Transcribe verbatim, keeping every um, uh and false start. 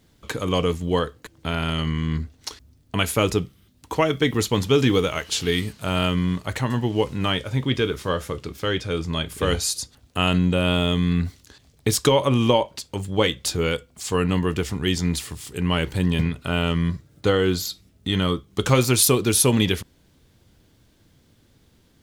a lot of work, um, and I felt a quite a big responsibility with it, actually. Um, I can't remember what night. I think we did it for our Fucked Up Fairy Tales night first. Yeah. And um, it's got a lot of weight to it for a number of different reasons, for, in my opinion. Um, there's, you know, because there's so there's so many different